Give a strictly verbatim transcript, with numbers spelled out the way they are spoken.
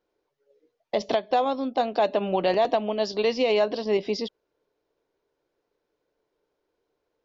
Es tractava d'un tancat emmurallat amb una església i altres edificis posteriors.